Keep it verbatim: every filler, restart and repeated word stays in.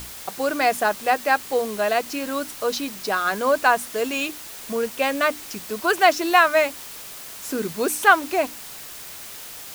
शापूर मॅसांतल्या त्या पोंगलाची रूच अशी जानोत आसतली म्हूण केन्ना चिंतूंकच नाशिल्लें हावें. सुरबूस सामकें.